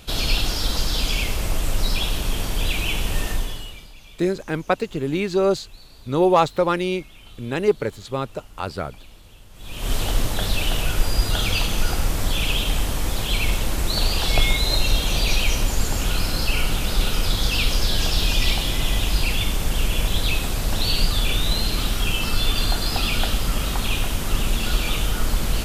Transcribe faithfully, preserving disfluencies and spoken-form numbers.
تہنٛز اَمہِ پتٕچ ریلیز ٲس نوٚو واستوانی، ننے پرٛتھسوا تہٕ آزاد۔